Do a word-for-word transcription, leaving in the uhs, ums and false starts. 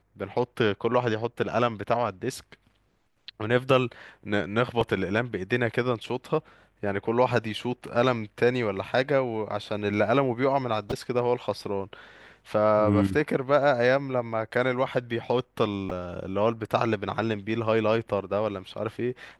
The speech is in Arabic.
بنحط كل واحد يحط القلم بتاعه على الديسك، ونفضل ن- نخبط الأقلام بإيدينا كده نشوطها. يعني كل واحد يشوط قلم تاني ولا حاجة، وعشان اللي قلمه بيقع من على الديسك ده هو الخسران. امم. فبفتكر بقى ايام لما كان الواحد بيحط ال- اللي هو البتاع اللي بنعلم بيه الهايلايتر ده، ولا مش عارف ايه،